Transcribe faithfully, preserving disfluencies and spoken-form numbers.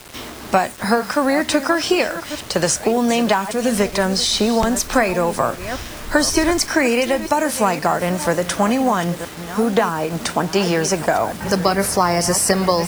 But her career took her here, to the school named after the victims she once prayed over. Her students created a butterfly garden for the twenty-one who died twenty years ago. The butterfly as a symbol